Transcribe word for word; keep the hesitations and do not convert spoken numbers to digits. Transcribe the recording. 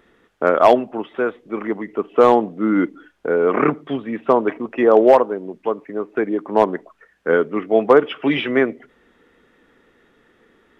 há um processo de reabilitação, de uh, reposição daquilo que é a ordem no plano financeiro e económico uh, dos bombeiros. Felizmente,